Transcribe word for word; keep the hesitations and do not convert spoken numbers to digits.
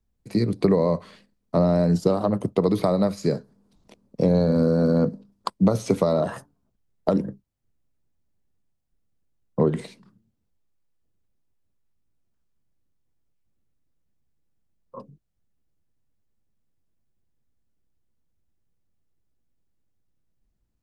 كتير قلت له اه. انا يعني الصراحه انا كنت بدوس على نفسي يعني. آه بس ف قال- قول لي.